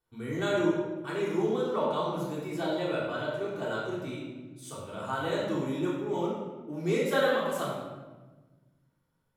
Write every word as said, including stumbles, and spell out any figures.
मिळनाडू आनी रोमन लोकांमजगतीं जाल्ल्या वेपारांतल्यो कलाकृती संग्रहालयांत दवरिल्ल्यो पळोवन उमेद जाल्या म्हाका सामकी.